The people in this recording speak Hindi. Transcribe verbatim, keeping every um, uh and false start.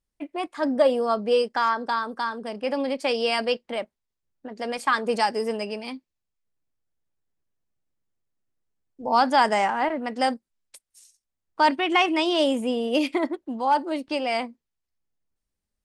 मैं थक गई हूँ अब ये काम काम काम करके, तो मुझे चाहिए अब एक ट्रिप। मतलब मैं शांति चाहती हूँ जिंदगी में। बहुत ज्यादा यार, मतलब कॉर्पोरेट लाइफ नहीं है इजी। बहुत मुश्किल है।